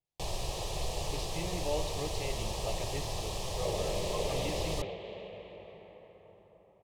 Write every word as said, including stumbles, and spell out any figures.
The spin involves rotating like a disc thrower and using